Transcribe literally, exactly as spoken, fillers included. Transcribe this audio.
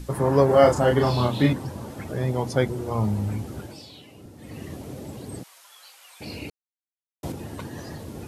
For a little while, so I get on my feet. It ain't gonna take me long.